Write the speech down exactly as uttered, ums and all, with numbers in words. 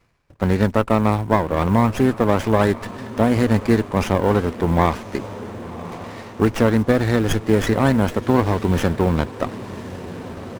mutta niiden takana vauraan maan siirtolaislait tai heidän kirkkonsa oletettu mahti. Richardin perheelle se tiesi ainaista turhautumisen tunnetta.